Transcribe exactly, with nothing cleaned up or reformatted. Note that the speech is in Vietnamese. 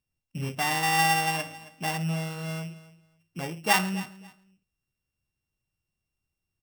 Người ta đang đẩy tranh